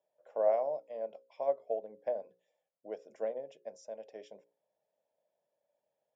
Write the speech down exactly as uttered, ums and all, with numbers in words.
corral and hog holding pen, with drainage and sanitation.